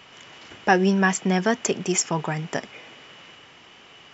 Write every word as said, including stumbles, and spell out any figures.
but we must never take this for granted